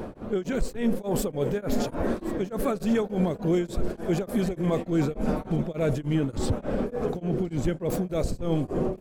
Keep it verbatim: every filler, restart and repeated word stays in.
Eu já, sem falsa modéstia, eu já fazia alguma coisa, eu já fiz alguma coisa no Pará de Minas, como, por exemplo, a fundação